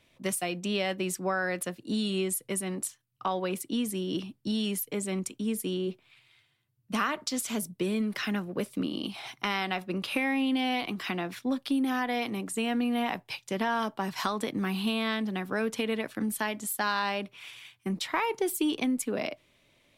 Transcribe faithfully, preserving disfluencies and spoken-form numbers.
this idea, these words of ease isn't always easy. Ease isn't easy. That just has been kind of with me. And I've been carrying it and kind of looking at it and examining it. I've picked it up. I've held it in my hand and I've rotated it from side to side and tried to see into it.